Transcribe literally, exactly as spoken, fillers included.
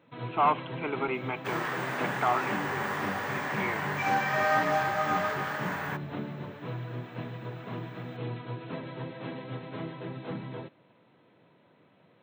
soft silvery metal that tarnishes in air.